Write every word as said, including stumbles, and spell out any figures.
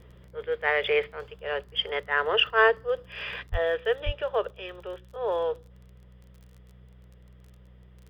حدود درجه سانتیگراد پیشین دماش خواهد بود. ضمن اینکه خب امروز صبح